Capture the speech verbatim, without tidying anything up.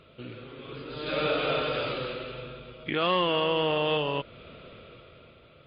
یا